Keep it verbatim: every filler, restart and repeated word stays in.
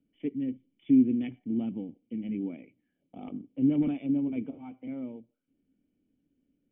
fitness to the next level in any way. Um, and then when I and then when I got Aero,